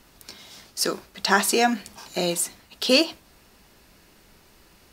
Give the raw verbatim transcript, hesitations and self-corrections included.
So potassium is a K,